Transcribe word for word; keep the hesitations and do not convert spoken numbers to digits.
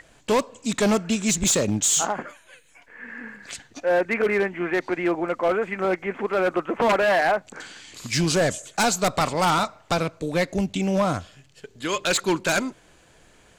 Tot i que no et diguis Vicenç. Ah. Eh, digue-li a en Josep que digui alguna cosa, si no d'aquí ens fotrà de tots a fora, eh? Josep, has de parlar per poder continuar. Jo, escoltant,